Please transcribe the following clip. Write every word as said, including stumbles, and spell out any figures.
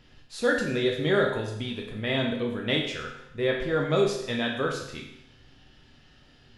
Certainly, if miracles be the command over nature, they appear most in adversity.